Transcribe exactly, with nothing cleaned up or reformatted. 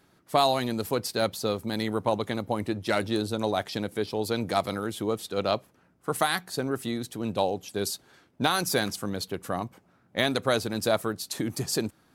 following in the footsteps of many Republican-appointed judges and election officials and governors who have stood up for facts and refused to indulge this nonsense from Mister Trump and the president's efforts to disinfect